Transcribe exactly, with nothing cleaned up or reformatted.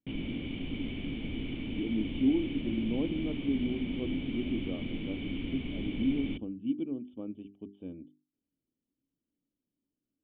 Die Emissionen sind neunhundert Millionen Tonnen zurückgegangen. Das entspricht einem Minus von siebenundzwanzig Prozent.